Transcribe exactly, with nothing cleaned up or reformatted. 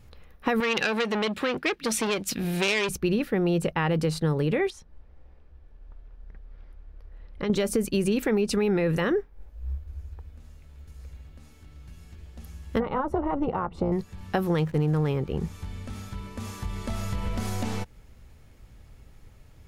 Hovering over the midpoint grip, you'll see it's very speedy for me to add additional leaders. And just as easy for me to remove them. And I also have the option of lengthening the landing.